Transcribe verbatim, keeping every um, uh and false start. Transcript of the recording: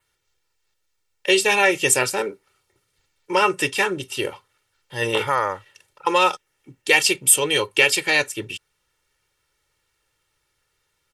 Ejderhayı kesersem mantıken bitiyor. Hani Ha. ama gerçek bir sonu yok. Gerçek hayat gibi.